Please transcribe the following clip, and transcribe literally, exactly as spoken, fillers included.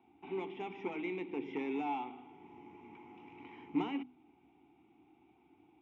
אנחנו עכשיו שואלים את השאלה, מה